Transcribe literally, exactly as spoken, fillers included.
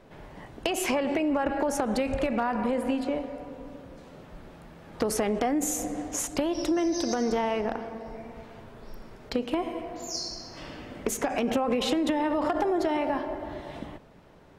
इस helping verb को subject के बाद भेज दीजिए तो सेंटेंस स्टेटमेंट बन जाएगा। ठीक है, इसका इंट्रोगेशन जो है वो खत्म हो जाएगा।